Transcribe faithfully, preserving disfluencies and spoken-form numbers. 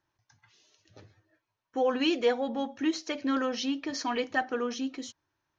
Pour lui, des robots plus technologiques sont l'étape logique suivante.